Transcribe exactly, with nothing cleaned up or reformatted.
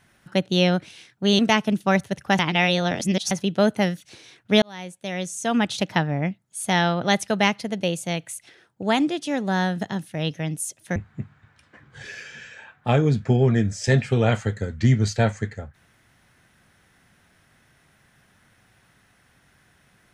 with you. We went back and forth with questions as we both have realized there is so much to cover. So let's go back to the basics. When did your love of fragrance for? I was born in Central Africa, deepest Africa.